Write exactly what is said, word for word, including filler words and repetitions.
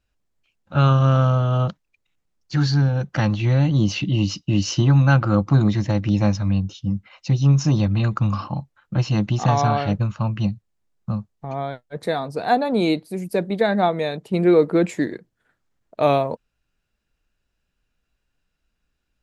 呃，就是感觉与其与其与其用那个，不如就在 B 站上面听，就音质也没有更好，而且 B 站上还啊更方便。嗯。啊，这样子。哎，那你就是在 B 站上面听这个歌曲，呃，